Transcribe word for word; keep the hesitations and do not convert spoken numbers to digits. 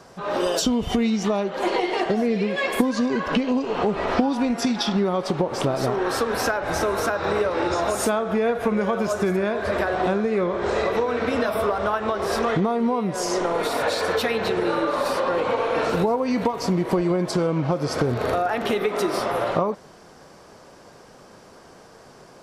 Yeah. Two threes, like, I mean, who's who, who, who's been teaching you how to box like that? So, so sad, so sad, Leo, you know. Sad, yeah, from the Hoddesdon, yeah? And Leo? I've only been there for like nine months. Like, nine months? You know, it's just a change in me, it's just great. Where were you boxing before you went to um, Hoddesdon? Uh, M K Victors. Oh.